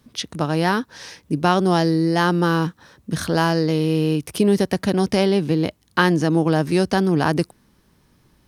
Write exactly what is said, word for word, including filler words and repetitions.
שכבר היה, דיברנו על למה בכלל התקינו את התקנות האלה, ולאן זה אמור להביא אותנו, לעד